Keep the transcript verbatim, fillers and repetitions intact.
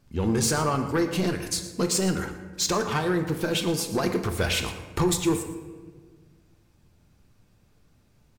You'll miss out on great candidates like Sandra. Start hiring professionals like a professional. Post your